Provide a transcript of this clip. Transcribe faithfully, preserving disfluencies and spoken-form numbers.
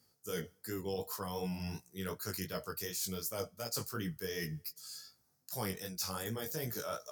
the Google Chrome, you know, cookie deprecation is that that's a pretty big point in time, I think. Uh,